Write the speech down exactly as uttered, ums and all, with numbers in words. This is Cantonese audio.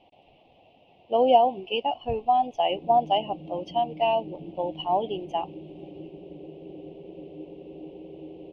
老友唔記得去灣仔灣仔峽道參加緩步跑練習